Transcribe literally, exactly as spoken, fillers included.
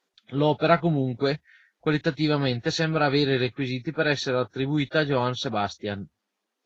L'opera, comunque, qualitativamente sembra avere i requisiti per essere attribuita a Johann Sebastian.